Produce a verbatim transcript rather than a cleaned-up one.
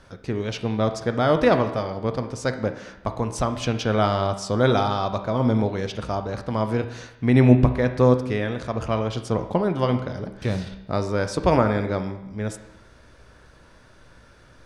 כאילו, יש גם בעיות סקייל ב-איי או טי, אבל אתה הרבה יותר מתעסק בקונסמפשן של הסוללה, בכמה ממורי יש לך, באיך אתה מעביר מינימום פקטות, כי אין לך בכלל רשת סוללה, כל מיני דברים כאלה. כן. אז סופר מעניין גם,